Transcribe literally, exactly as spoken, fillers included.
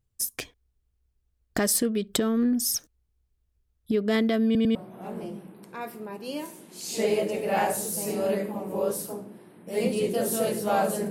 Kasubi Toms, Uganda Mimi. Amém. Ave Maria, cheia de graça, o Senhor é convosco. Bendita sois vós entre